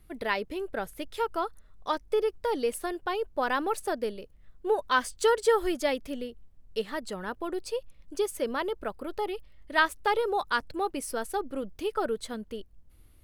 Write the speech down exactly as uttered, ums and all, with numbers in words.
ମୋ ଡ୍ରାଇଭିଂ ପ୍ରଶିକ୍ଷକ ଅତିରିକ୍ତ ଲେସନ୍ ପାଇଁ ପରାମର୍ଶ ଦେଲେ, ମୁଁ ଆଶ୍ଚର୍ଯ୍ୟ ହୋଇଯାଇଥିଲି। ଏହା ଜଣାପଡ଼ୁଛି ଯେ ସେମାନେ ପ୍ରକୃତରେ ରାସ୍ତାରେ ମୋ ଆତ୍ମବିଶ୍ୱାସ ବୃଦ୍ଧି କରୁଛନ୍ତି।